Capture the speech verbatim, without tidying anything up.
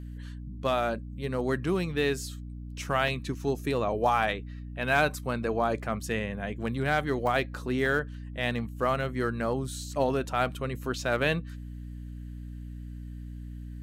but you know, we're doing this trying to fulfill a why, and that's when the why comes in. Like when you have your why clear and in front of your nose all the time, twenty-four seven,